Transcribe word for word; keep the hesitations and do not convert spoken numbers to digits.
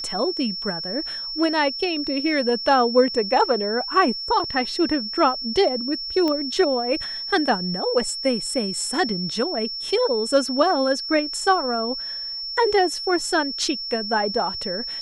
tell thee, brother, when I came to hear that thou wert a governor, I thought I should have dropped dead with pure joy. And thou knowest they say sudden joy kills as well as great sorrow. And as for Sanchica thy daughter,